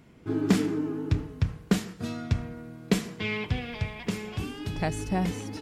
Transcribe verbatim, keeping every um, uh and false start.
Test, test.